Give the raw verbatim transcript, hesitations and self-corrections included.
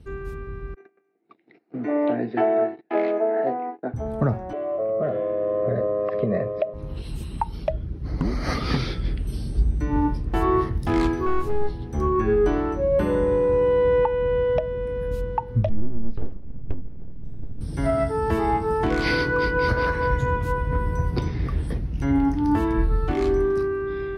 大丈夫。はい。ほら。ほら。これ、好きなやつ。